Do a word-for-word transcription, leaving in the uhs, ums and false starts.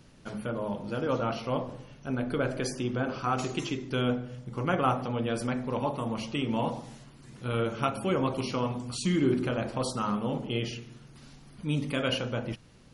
fel az előadásra. Ennek következtében, hát egy kicsit, mikor megláttam, hogy ez mekkora hatalmas téma, hát folyamatosan szűrőt kellett használnom, és mind kevesebbet is